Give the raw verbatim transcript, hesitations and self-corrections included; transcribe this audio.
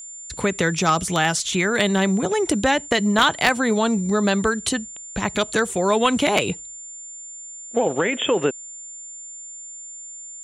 quit their jobs last year, and I'm willing to bet that not everyone remembered to pack up their four oh one k. Well, Rachel, the